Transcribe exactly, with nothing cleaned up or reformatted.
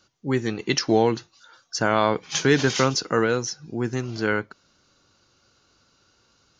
Within each world, there are three different areas within the